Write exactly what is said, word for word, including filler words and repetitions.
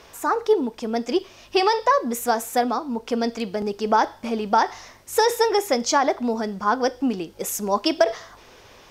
असम के मुख्यमंत्री हिमंता बिस्वा शर्मा मुख्यमंत्री बनने के बाद पहली बार सरसंघ संचालक मोहन भागवत मिले। इस मौके पर